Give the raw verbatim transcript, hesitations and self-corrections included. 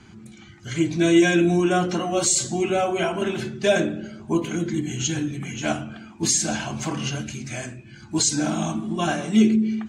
غيتنا يا المولى تروى السبولة ويعمر الفتان وتعود البهجة للبهجة والساحة مفرجة كيتان. وسلام الله عليك